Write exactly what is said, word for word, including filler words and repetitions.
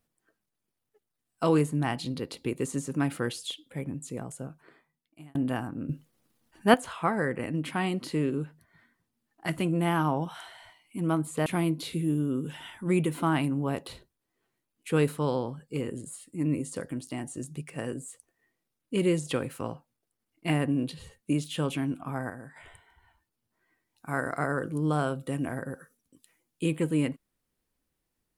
always imagined it to be. This is my first pregnancy also. And um, that's hard. And trying to, I think now in month seven, trying to redefine what joyful is in these circumstances, because it is joyful. And these children are, are, are loved and are eagerly